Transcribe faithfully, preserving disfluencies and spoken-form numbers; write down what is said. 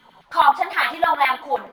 ของฉันหายที่โรงแรมคุณ